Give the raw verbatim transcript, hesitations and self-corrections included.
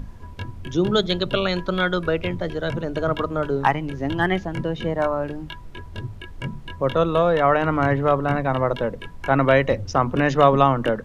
Zoom లో జింక పిల్ల ఎంత ఉన్నాడు, బయట ఏంటి జిరాఫీలు ఎంత కనపడుతున్నాడు? అరే నిజంగానే సంతోషేరా వాడు. ఫోటోల్లో ఎవడైనా మహేష్ బాబులానే కనబడతాడు, కానీ బయటే సంపనేష్ బాబులా ఉంటాడు.